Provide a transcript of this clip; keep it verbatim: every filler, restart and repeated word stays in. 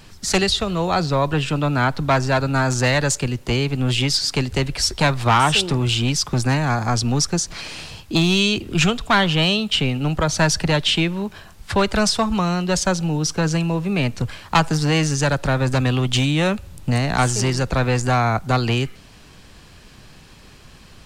selecionou as obras de João Donato baseado nas eras que ele teve, nos discos que ele teve, que, que é vasto, Sim. os discos, né, as músicas. E junto com a gente, num processo criativo, foi transformando essas músicas em movimento. Às vezes era através da melodia, né, às Sim. vezes através da, da letra.